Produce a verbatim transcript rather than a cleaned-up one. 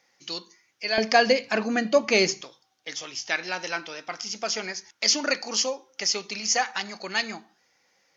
El alcalde argumentó que esto, el solicitar el adelanto de participaciones, es un recurso que se utiliza año con año